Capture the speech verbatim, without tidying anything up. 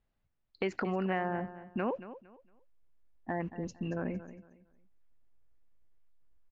Es como una, ¿no? Ah, entonces no es.